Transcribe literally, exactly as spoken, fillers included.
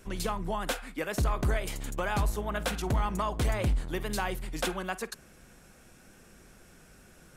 The young one, yeah, that's all great, but I also want a future where I'm okay. Living life is doing lots of